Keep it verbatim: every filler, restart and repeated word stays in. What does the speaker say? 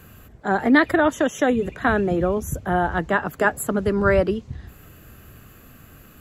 Uh, and I could also show you the pine needles. Uh, I got, I've got some of them ready.